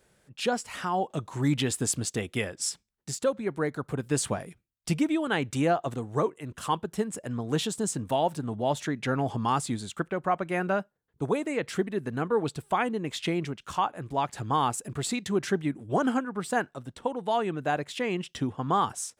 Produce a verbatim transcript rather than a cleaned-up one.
just how egregious this mistake is. Dystopia Breaker put it this way: to give you an idea of the rote incompetence and maliciousness involved in the Wall Street Journal Hamas uses crypto propaganda, the way they attributed the number was to find an exchange which caught and blocked Hamas and proceed to attribute one hundred percent of the total volume of that exchange to Hamas.